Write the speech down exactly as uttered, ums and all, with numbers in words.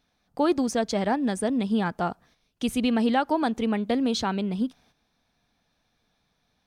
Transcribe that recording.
कोई दूसरा चेहरा नजर नहीं आता। किसी भी महिला को मंत्रिमंडल में शामिल नहीं